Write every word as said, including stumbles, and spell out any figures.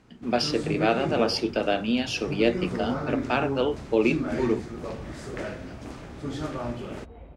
Va ser privada de la ciutadania soviètica per part del Politburó.